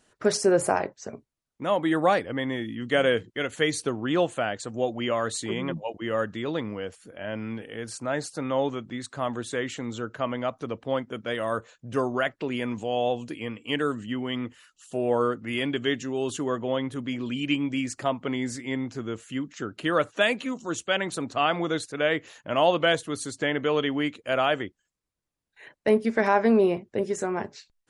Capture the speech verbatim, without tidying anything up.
pushed to the side. So no, but you're right. I mean, you've got to got to face the real facts of what we are seeing mm-hmm. and what we are dealing with. And it's nice to know that these conversations are coming up to the point that they are directly involved in interviewing for the individuals who are going to be leading these companies into the future. Kira, thank you for spending some time with us today, and all the best with Sustainability Week at Ivey. Thank you for having me. Thank you so much.